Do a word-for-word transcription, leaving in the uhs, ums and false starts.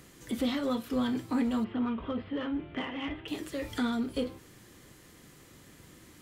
if they have a loved one or know someone close to them that has cancer, um, it